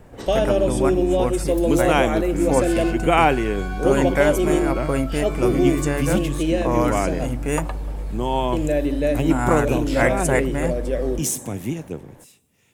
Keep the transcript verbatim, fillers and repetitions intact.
Мы знаем сжигали, तो एंट्रेंस में आपको यहीं पे लॉगिन मिल जाएगा और यहीं पे но они продолжают исповедовать